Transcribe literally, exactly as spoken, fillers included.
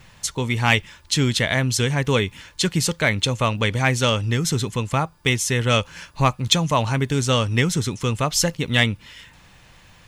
SARS-xê o vê hai trừ trẻ em dưới hai tuổi trước khi xuất cảnh trong vòng bảy mươi hai giờ nếu sử dụng phương pháp pê xê rờ hoặc trong vòng hai mươi tư giờ nếu sử dụng phương pháp xét nghiệm nhanh.